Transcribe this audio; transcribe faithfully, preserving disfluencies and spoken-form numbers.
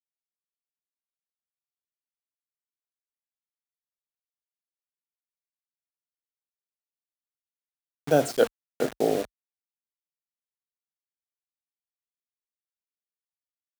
That's so cool.